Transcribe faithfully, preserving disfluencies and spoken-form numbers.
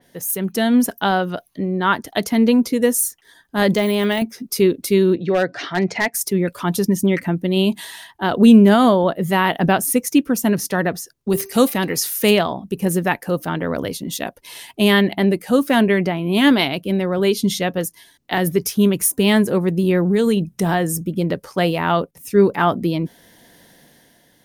the symptoms of not attending to this uh, dynamic, to to your context, to your consciousness in your company. Uh, we know that about sixty percent of startups with co-founders fail because of that co-founder relationship. And, and the co-founder dynamic in the relationship as, as the team expands over the year really does begin to play out throughout the entire